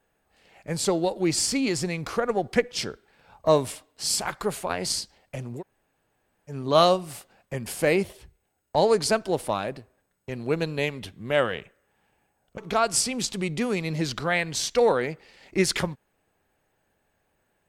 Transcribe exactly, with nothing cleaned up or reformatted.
And so what we see is an incredible picture of sacrifice and work and love and faith, all exemplified in women named Mary. What God seems to be doing in his grand story is com-